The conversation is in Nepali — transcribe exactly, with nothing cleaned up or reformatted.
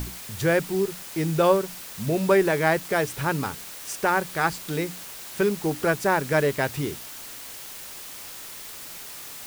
जयपुर, इन्दौर, मुम्बई लगायतका स्थानमा स्टार कास्टले फिल्मको प्रचार गरेका थिए।